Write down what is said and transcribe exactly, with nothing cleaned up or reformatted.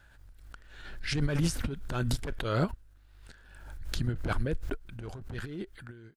J'ai ma liste d'indicateurs qui me permettent de repérer le